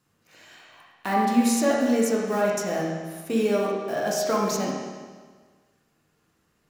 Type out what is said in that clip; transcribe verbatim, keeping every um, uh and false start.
And you certainly as a writer feel a strong sense